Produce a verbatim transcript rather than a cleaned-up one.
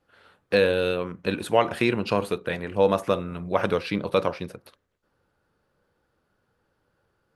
آه، الاسبوع الاخير من شهر ستة، يعني اللي هو مثلا واحد وعشرين او تلاتة وعشرين ستة.